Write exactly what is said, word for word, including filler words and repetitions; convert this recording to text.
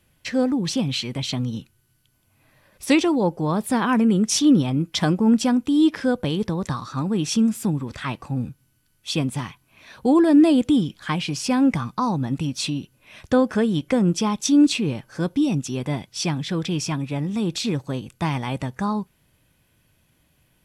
车路线时的声音。随着我国在二零零七年成功将第一颗北斗导航卫星送入太空，现在无论内地还是香港、澳门地区，都可以更加精确和便捷地享受这项人类智慧带来的高